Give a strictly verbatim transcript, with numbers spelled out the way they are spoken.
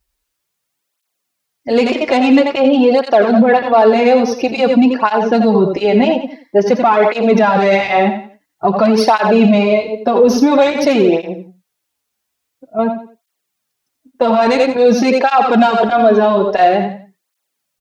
लेकिन कहीं न कहीं ये जो तड़क-भड़क वाले हैं उसकी भी अपनी ख़ास जगह होती है नहीं? जैसे पार्टी में जा रहे हैं और कहीं शादी में तो उसमें वही चाहिए। अ, तो हर एक म्यूज़िक का अपना-अपना मज़ा होता है।